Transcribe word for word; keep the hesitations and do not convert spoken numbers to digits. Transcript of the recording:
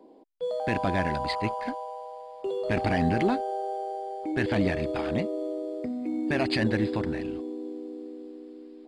per pagare la bistecca, per prenderla, per tagliare il pane, per accendere il fornello.